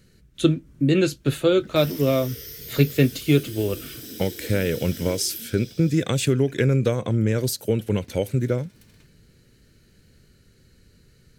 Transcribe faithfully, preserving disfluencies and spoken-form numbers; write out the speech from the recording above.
zumindest bevölkert oder frequentiert wurden. Okay, und was finden die ArchäologInnen da am Meeresgrund? Wonach tauchen die da?